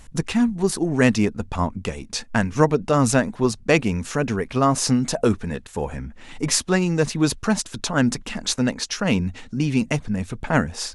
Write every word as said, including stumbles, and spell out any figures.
The cab was already at the park gate, and Robert Darzac was begging Frederick Larsen to open it for him, explaining that he was pressed for time to catch the next train leaving Epinay for Paris.